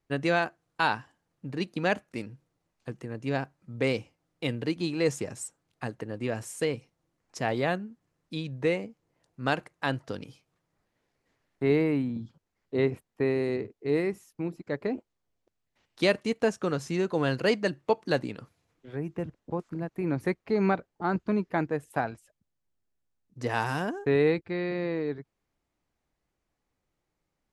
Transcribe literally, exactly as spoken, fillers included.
Alternativa A, Ricky Martin. Alternativa B, Enrique Iglesias. Alternativa C, Chayanne. Y D, Marc Anthony. Ey, este, ¿es música qué? ¿Qué artista es conocido como el rey del pop latino? Rey del pop latino. Sé que Marc Anthony canta salsa. ¿Ya? Sé que